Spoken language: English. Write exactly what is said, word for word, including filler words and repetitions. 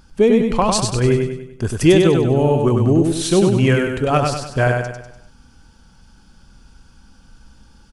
Very possibly, the theater wall will move so near to us that